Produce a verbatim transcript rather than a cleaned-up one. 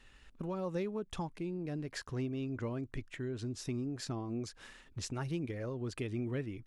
But while they were talking and exclaiming, drawing pictures and singing songs, Miss Nightingale was getting ready.